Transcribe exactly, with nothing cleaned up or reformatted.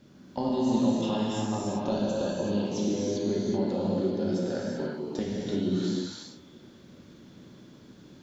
All these, you know, pies are methods that only experienced with modern builders that would think to use.